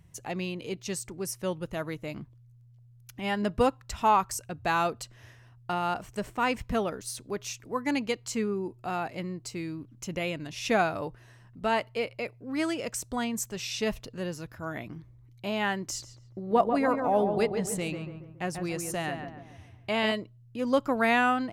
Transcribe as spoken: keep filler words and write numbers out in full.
I mean, it just was filled with everything. And the book talks about uh, the five pillars, which we're going to get to uh, into today in the show. But it, it really explains the shift that is occurring and what, what we are, are all witnessing, witnessing as, as we ascend. ascend. And you look around